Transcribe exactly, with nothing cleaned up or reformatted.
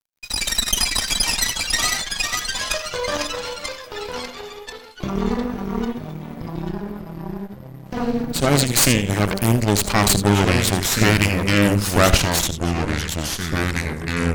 So as you can see, you have endless possibilities of creating new, fresh possibilities of creating new